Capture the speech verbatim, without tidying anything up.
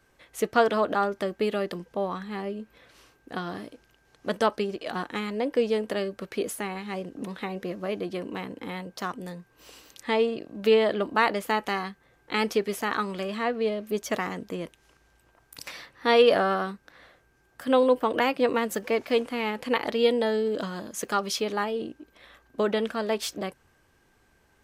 สิเพิ่งเราดอลtừปีrồi tầm pò hayបន្ទាប់ពីអានហ្នឹងគឺយើងត្រូវពិភាក្សាហើយបង្ហាញពីអ្វីដែលយើងបានអានចប់ហ្នឹងហើយវាលំបាកដោយសារតាអានជាភាសាអង់គ្លេសហើយវាវាច្រើនទៀតហើយអឺក្នុងនោះផងដែរខ្ញុំបានសង្កេតឃើញថាថ្នាក់រៀននៅសាកលវិទ្យាល័យ Bowdoin College ដែល